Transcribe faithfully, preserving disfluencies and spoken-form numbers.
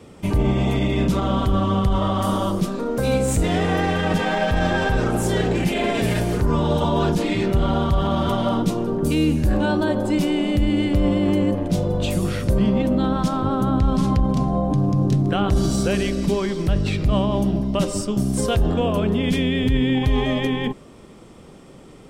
За рекой в ночном пасутся кони.